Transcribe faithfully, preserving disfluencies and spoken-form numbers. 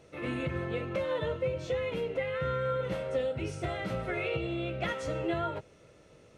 You gotta be chained down to be set free. You got to know.